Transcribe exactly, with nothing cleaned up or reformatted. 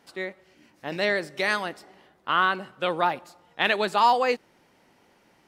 and there is Gallant on the right. And it was always